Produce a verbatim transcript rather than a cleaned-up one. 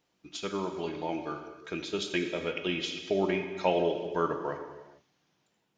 Considerably longer, consisting of at least forty caudal vertebrae.